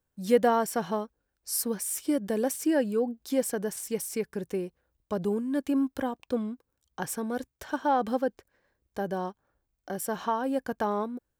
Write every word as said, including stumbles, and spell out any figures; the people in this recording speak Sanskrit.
यदा सः स्वस्य दलस्य योग्यसदस्यस्य कृते पदोन्नतिं प्राप्तुम् असमर्थः अभवत् तदा असहायकताम्